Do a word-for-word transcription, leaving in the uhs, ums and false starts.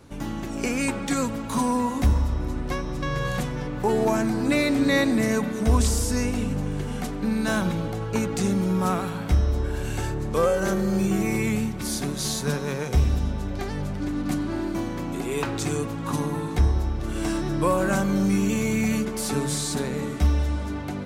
Iduku wanene ne kusi nam idima, but I need to say Iduku, but I need to say